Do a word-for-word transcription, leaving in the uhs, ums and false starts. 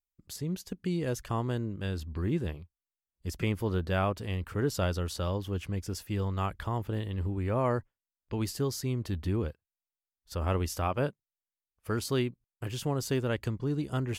seems to be as common as breathing. It's painful to doubt and criticize ourselves, which makes us feel not confident in who we are, but we still seem to do it. So how do we stop it? Firstly, I just want to say that I completely understand